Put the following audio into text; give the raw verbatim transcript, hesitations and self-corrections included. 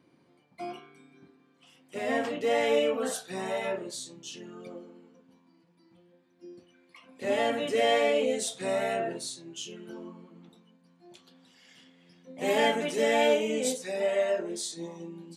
Every day was Paris in June. Every day is Paris in June. Every day is Paris in June.